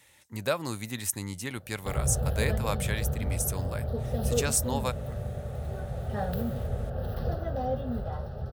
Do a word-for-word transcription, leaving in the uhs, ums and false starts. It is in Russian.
Недавно увиделись на неделю первый раз, а до этого общались три месяца онлайн. Сейчас снова...